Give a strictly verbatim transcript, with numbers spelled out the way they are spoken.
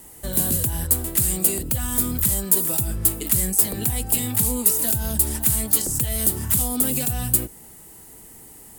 When you're down in the bar, you're dancing like a movie star. I just said, oh my God.